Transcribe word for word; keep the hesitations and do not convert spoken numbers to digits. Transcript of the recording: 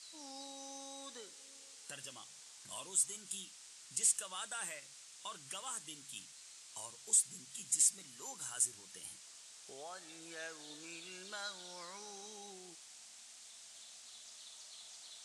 तर्जमा, और उस दिन की जिसका वादा है, और गवाह दिन की, और उस दिन की जिसमें लोग हाजिर होते हैं।